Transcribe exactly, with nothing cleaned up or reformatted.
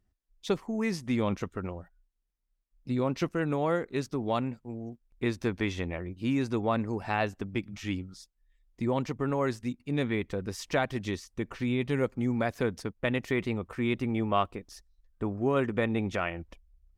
So who is the entrepreneur? The entrepreneur is the one who is the visionary. He is the one who has the big dreams. The entrepreneur is the innovator, the strategist, the creator of new methods of penetrating or creating new markets, the world-bending giant.